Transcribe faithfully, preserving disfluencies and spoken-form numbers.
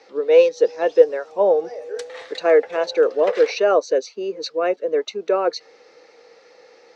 remains that had been their home. Retired pastor Walter Schell says he, his wife, and their two dogs